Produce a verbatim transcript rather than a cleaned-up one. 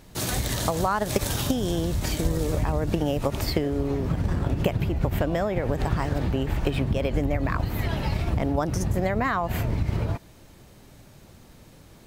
A lot of the key to our being able to uh, get people familiar with the Highland beef is you get it in their mouth. And once it's in their mouth,